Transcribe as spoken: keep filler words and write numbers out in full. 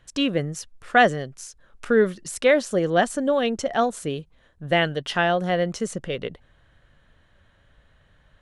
Stephen's presence proved scarcely less annoying to Elsie than the child had anticipated.